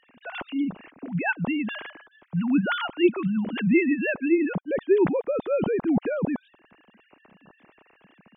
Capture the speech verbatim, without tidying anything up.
sa fille pour garder nos entrées comme nous on aime bien les appeler, le flexé au passage est au cœur des